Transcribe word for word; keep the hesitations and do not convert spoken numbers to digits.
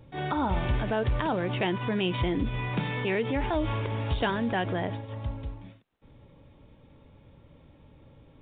all about our transformation. Here is your host, Sean Douglas.